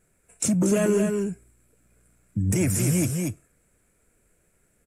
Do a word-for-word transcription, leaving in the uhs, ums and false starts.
qui bral dévié.